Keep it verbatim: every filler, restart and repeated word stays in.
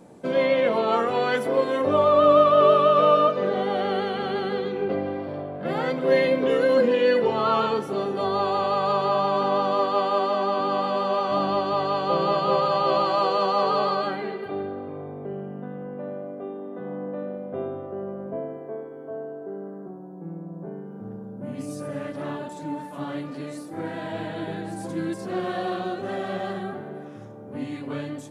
Our eyes were open, and we knew he was alive. We set out to find his friends, to tell them we went